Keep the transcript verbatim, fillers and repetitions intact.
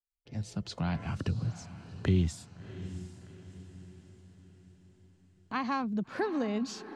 and subscribe afterwards. Peace. I have the privilege